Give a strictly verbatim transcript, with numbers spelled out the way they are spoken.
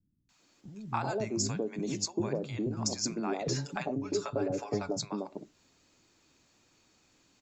Allerdings sollten wir nicht so weit gehen, aus diesem Leid einen Ultraleitvorschlag zu machen.